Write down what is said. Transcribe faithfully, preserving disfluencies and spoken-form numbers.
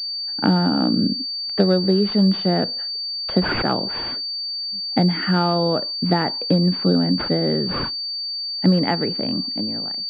um, the relationship to self and how that influences, I mean, everything in your life.